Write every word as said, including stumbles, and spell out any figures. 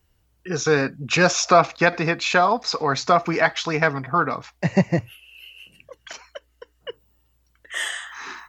Is it just stuff yet to hit shelves, or stuff we actually haven't heard of?